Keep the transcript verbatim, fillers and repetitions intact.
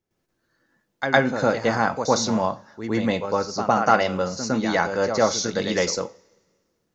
艾瑞克·约翰·霍斯摩为美国职棒大联盟圣地亚哥教士的一垒手。